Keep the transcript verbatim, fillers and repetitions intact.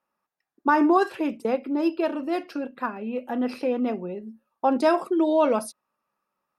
Mae modd rhedeg neu gerdded trwy'r cae yn y lle newydd, ond dewch nôl os